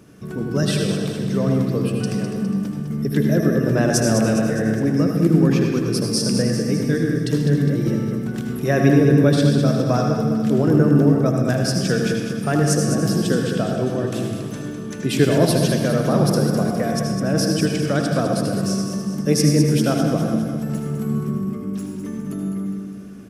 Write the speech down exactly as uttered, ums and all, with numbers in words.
will bless your life and draw you closer to Him. If you're ever in the Madison, Alabama area, we'd love for you to worship with us on Sundays at eight thirty or ten thirty a m If you have any other questions about the Bible or want to know more about the Madison Church, find us at madison church dot org. Be sure to also check out our Bible Study podcast, Madison Church of Christ Bible Studies. Thanks again for stopping by.